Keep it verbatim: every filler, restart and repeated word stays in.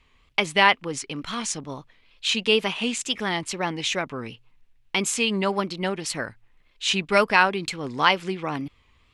As that was impossible, she gave a hasty glance around the shrubbery, and seeing no one to notice her, she broke out into a lively run.